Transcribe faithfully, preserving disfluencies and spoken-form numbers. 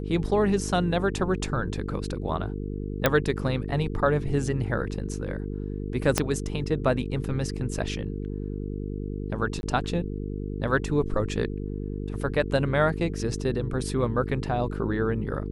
He implored his son never to return to Costaguana, never to claim any part of his inheritance there, because it was tainted by the infamous concession. Never to touch it, never to approach it, to forget that America existed and pursue a mercantile career in Europe.